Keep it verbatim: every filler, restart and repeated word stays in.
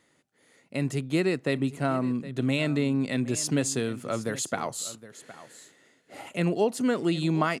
And to get it, they become demanding and dismissive of their spouse. And ultimately, you might